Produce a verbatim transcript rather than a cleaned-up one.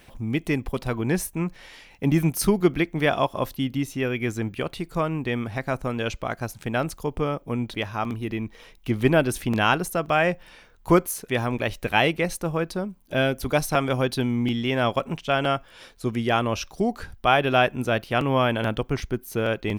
mit den Protagonisten. In diesem Zuge blicken wir auch auf die diesjährige Symbioticon, dem Hackathon der Sparkassenfinanzgruppe, und wir haben hier den Gewinner des Finales dabei. Kurz, wir haben gleich drei Gäste heute. Äh, zu Gast haben wir heute Milena Rottensteiner sowie Janosch Krug. Beide leiten seit Januar in einer Doppelspitze den